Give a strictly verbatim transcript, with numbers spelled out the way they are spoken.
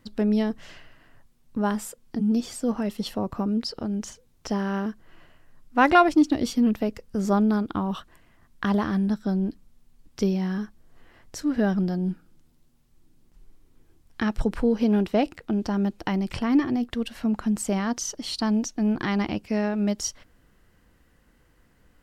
Bei mir, was nicht so häufig vorkommt, und da war, glaube ich, nicht nur ich hin und weg, sondern auch alle anderen der Zuhörenden. Apropos hin und weg und damit eine kleine Anekdote vom Konzert. Ich stand in einer Ecke mit